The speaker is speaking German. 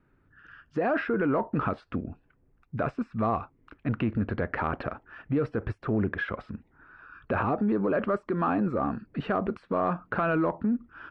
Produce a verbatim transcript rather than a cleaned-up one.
Sehr schöne Locken hast du. Das ist wahr, entgegnete der Kater, wie aus der Pistole geschossen. Da haben wir wohl etwas gemeinsam. Ich habe zwar keine Locken,